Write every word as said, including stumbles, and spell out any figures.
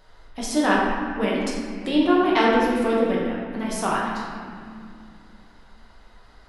I stood up, went, leaned on my elbows before the window, and I saw it.